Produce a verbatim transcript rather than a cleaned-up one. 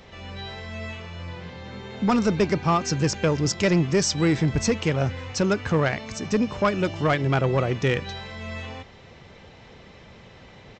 One of the bigger parts of this build was getting this roof in particular to look correct. It didn't quite look right no matter what I did.